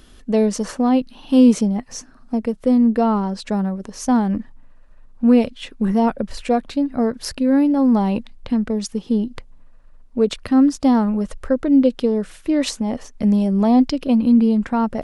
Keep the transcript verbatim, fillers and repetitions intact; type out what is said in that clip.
There is a slight haziness, like a thin gauze drawn over the sun, which, without obstructing or obscuring the light, tempers the heat, which comes down with perpendicular fierceness in the Atlantic and Indian tropics.